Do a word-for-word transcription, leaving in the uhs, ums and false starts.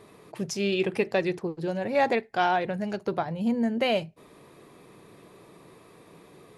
'굳이 이렇게까지 도전을 해야 될까?' 이런 생각도 많이 했는데